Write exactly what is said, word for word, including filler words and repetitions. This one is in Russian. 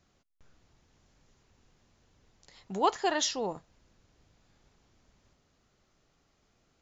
вот хорошо